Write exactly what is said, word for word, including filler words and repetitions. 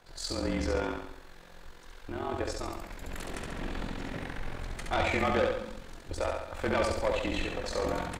Some of these are... No, I guess not. Actually, might be. Was that? I think that was a Portuguese ship I saw there.